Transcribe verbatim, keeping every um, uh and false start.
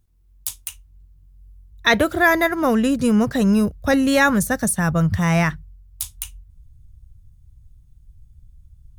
A duk ranar Maulidi mukan yi kwalliya mu saka sabon kaya.